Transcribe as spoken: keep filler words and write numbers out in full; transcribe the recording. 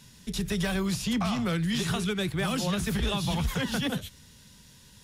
Qui était garé aussi, bim, ah, lui j'écrase le mec, merde, bon là c'est plus grave.